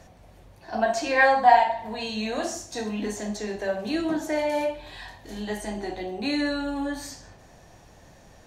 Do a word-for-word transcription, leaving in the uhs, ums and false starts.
a material that we use to listen to the music, listen to the news,